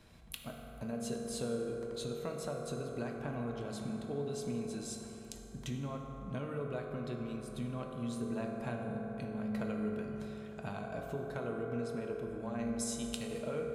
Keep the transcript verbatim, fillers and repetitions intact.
And that's it. So, so the front side, so this black panel adjustment, all this means is do not, no real black printed means do not use the black panel in my color ribbon. Uh, a full color ribbon is made up of Y M C K O,